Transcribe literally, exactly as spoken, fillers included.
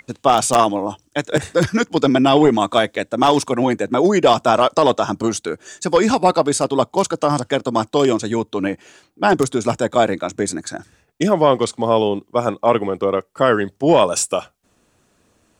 päässä aamulla. Et, et, nyt muuten mennään uimaan kaikkea, että mä uskon uintiin, että me uidaan tää talo tähän pystyyn. Se voi ihan vakavissaan tulla koska tahansa kertomaan, että toi on se juttu, niin mä en pystyisi lähteä Kairin kanssa bisnekseen. Ihan vaan, koska mä haluan vähän argumentoida Kairin puolesta.